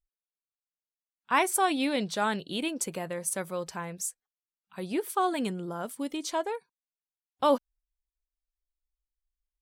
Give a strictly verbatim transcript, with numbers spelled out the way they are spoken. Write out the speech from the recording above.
I saw you and John eating together several times. Are you falling in love with each other? Oh,